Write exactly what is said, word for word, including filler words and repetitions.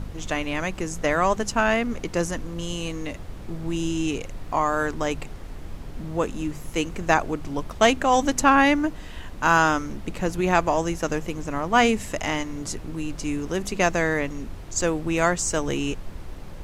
dynamic is there all the time, it doesn't mean we are like what you think that would look like all the time, um, because we have all these other things in our life and we do live together, and so we are silly